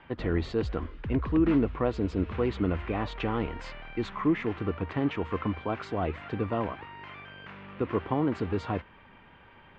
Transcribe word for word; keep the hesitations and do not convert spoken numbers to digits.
planetary system, including the presence and placement of gas giants, is crucial to the potential for complex life to develop. The proponents of this hypothesis